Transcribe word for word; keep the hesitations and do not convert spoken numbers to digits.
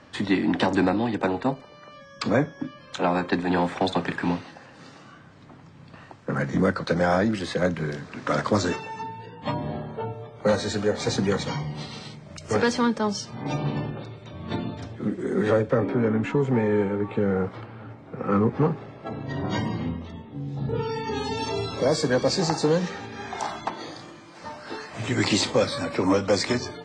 Tu as une carte de maman il y a pas longtemps? Ouais. Alors elle va peut-être venir en France dans quelques mois. Bah, dis-moi, quand ta mère arrive, j'essaierai de ne pas la croiser. Voilà, ça c'est bien, ça c'est bien ça. C'est ouais. Passion intense. J'aurais pas un peu la même chose, mais avec euh, un autre nom. Ouais, c'est bien passé cette semaine? Tu veux qu'il se passe un tournoi de basket?